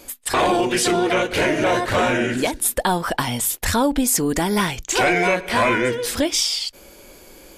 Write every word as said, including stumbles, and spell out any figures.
Traubesoda Kellerkalt. Jetzt auch als Traubesoda Light. Kellerkalt. Frisch,